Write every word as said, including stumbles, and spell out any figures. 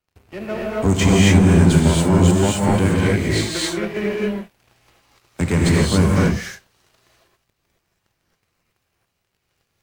O G M was for decades against the flesh.